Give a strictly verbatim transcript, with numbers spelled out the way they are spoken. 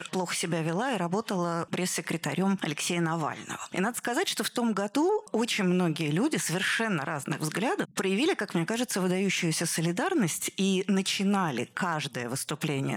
плохо себя вела и работала пресс-секретарем Алексея Навального. И надо сказать, что в том году очень многие люди совершенно разных взглядов проявили, как мне кажется, выдающуюся солидарность и начинали каждое выступление